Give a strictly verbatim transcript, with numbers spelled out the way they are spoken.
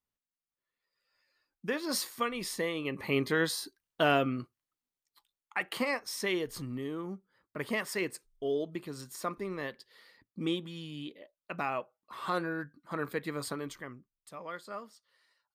There's this funny saying in painters. Um, I can't say it's new, but I can't say it's old because it's something that maybe about one hundred, one hundred fifty of us on Instagram tell ourselves.